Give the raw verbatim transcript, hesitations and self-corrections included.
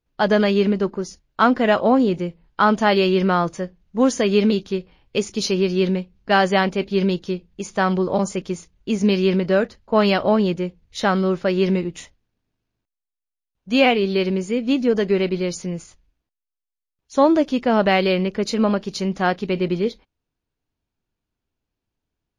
Adana yirmi dokuz, Ankara on yedi, Antalya yirmi altı, Bursa yirmi iki, Eskişehir yirmi, Gaziantep yirmi iki, İstanbul on sekiz, İzmir yirmi dört, Konya on yedi, Şanlıurfa yirmi üç. Diğer illerimizi videoda görebilirsiniz. Son dakika haberlerini kaçırmamak için takip edebilir,